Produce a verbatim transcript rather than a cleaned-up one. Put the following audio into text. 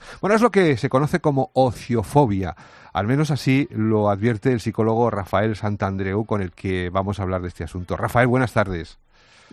Bueno, es lo que se conoce como ociofobia. Al menos así lo advierte el psicólogo Rafael Santandreu, con el que vamos a hablar de este asunto. Rafael, buenas tardes.